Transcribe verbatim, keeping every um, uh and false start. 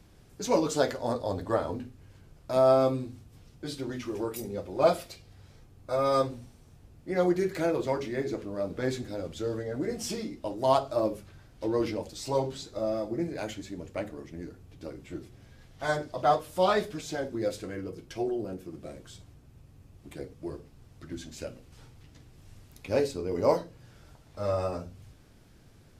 This is what it looks like on, on the ground. Um, this is the reach we're working in the upper left. Um, you know, we did kind of those R G As up and around the basin, kind of observing, and we didn't see a lot of erosion off the slopes. Uh, we didn't actually see much bank erosion either, to tell you the truth. And about five percent, we estimated, of the total length of the banks, okay, were producing sediment. Okay, so there we are. Uh,